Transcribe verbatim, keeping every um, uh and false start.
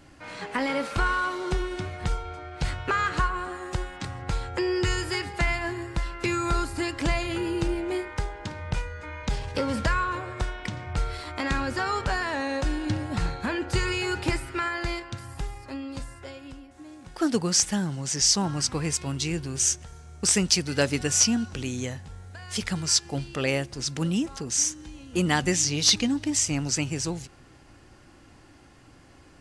I let it fall, my heart, and as it fell, you rose to claim it. It was dark, and I was over, until you kissed my lips and you saved me. Quando gostamos e somos correspondidos, o sentido da vida se amplia. Ficamos completos, bonitos, e nada exige que não pensemos em resolver.